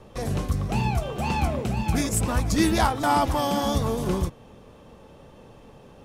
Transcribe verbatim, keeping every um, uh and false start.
Miss Nigeria la mọ̀.